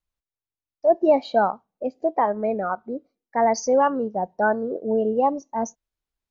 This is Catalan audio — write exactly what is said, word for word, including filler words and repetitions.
Tot i això, és totalment obvi que la seva amiga Toni Williams ha estat